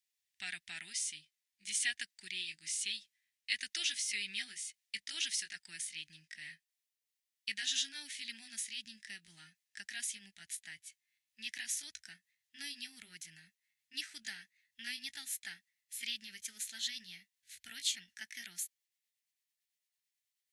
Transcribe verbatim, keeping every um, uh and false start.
пара поросей, десяток курей и гусей. Это тоже все имелось, и тоже все такое средненькое. И даже жена у Филимона средненькая была, как раз ему под стать. Не красотка, но и не уродина. Не худа, но и не толста, среднего телосложения, впрочем, как и рост.